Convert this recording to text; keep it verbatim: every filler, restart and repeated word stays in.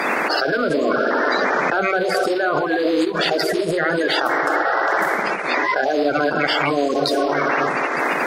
هذا مذموم. أما الاختلاف الذي يبحث فيه عن الحق فهذا محمود.